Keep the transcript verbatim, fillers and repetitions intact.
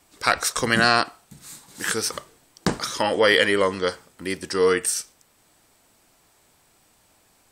packs coming out, because I can't wait any longer. I need the droids.